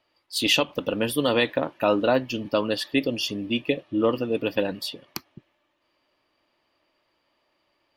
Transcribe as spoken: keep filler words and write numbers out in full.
Si s'opta per més d'una beca, caldrà adjuntar un escrit on s'indique l'ordre de preferència.